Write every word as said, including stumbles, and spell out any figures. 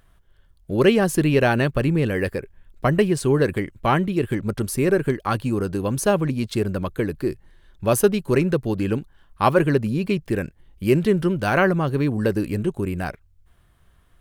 உரையாசிரியரான பரிமேலழகர் பண்டைய சோழர்கள் பாண்டியர்கள் மற்றும் சேரர்கள் ஆகியோரது வம்சாவளியைச் சேர்ந்த மக்களுக்கு வசதி குறைந்த போதிலும் அவர்களது ஈகைத் திறன் என்றென்றும் தாராளமாகவே உள்ளது என்று கூறினார்.